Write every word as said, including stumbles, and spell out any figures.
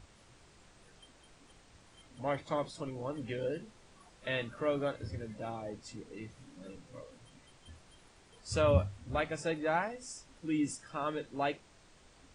Marsh Thompson twenty-one, good. And Krogan is going to die to a flamethrower. So, like I said, guys, please comment, like,